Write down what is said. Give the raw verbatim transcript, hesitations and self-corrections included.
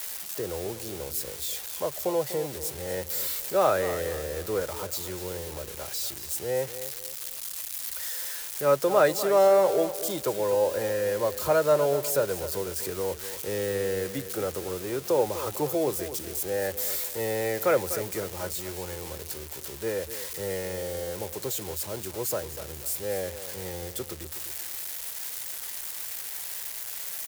での荻野選手、まあ、この辺ですねが、えー、どうやらはちじゅうごえんまでらしいですね。であとまあ一番大きいところ、えーまあ、体の大きさでもそうですけど、えー、ビッグなところでいうと、まあ、白鵬関ですね、えー、彼もせんきゅうひゃくはちじゅうごねん生まれということで、えーまあ、今年もさんじゅうごさいになるんですね。えー、ちょっとびっくり